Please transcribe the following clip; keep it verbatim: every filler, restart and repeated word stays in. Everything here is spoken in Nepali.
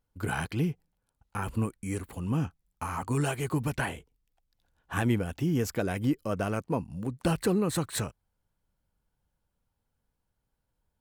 ग्राहकले आफ्नो इयरफोनमा आगो लागेको बताए। हामीमाथि यसका लागि अदालतमा मुद्दा चल्न सक्छ।